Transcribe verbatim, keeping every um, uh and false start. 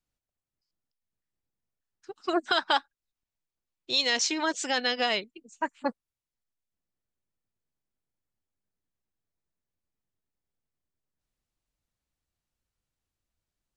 いいな、週末が長い。